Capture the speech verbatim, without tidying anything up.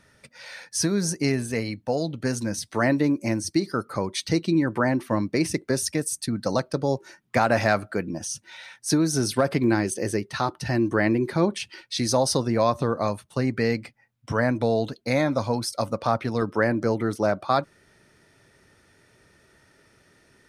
Suze is a bold business branding and speaker coach, taking your brand from basic biscuits to delectable, gotta have goodness. Suze is recognized as a top ten branding coach. She's also the author of Play Big, Brand Bold, and the host of the popular Brand Builders Lab podcast.